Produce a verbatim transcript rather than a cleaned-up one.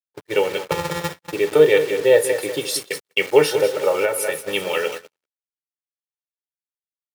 оккупированных территориях является критическим и больше так продолжаться не может.